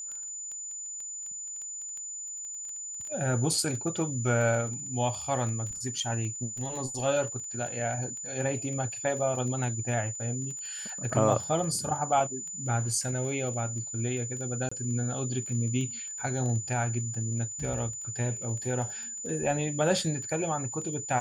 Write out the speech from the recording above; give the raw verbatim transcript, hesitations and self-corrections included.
آه، بص الكتب آه، مؤخرا ما اكذبش عليك، من وانا صغير كنت لا يا قرايتي ما كفايه بقى اقرا المنهج بتاعي فاهمني. لكن اه. مؤخرا الصراحه بعد بعد الثانويه وبعد الكليه كده بدات ان انا ادرك ان دي حاجه ممتعه جدا انك تقرا كتاب او تقرا. يعني بلاش نتكلم عن الكتب